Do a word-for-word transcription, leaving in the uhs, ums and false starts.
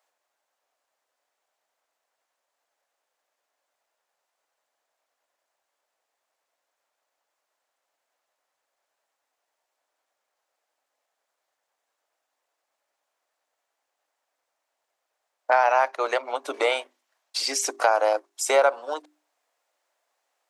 Caraca, eu lembro muito bem disso, cara. Você era muito